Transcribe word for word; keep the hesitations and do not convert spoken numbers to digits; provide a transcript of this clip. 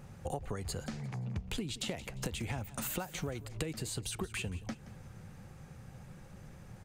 Operator, please check that you have a flat rate data subscription.